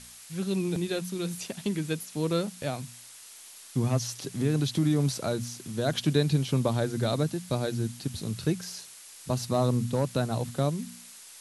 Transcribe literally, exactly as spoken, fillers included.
führen nie dazu, dass sie eingesetzt wurde. Ja. Du hast während des Studiums als Werkstudentin schon bei Heise gearbeitet, bei Heise Tipps und Tricks. Was waren dort deine Aufgaben?